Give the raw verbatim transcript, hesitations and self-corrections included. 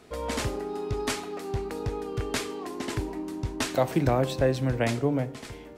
काफ़ी large size में drawing room है।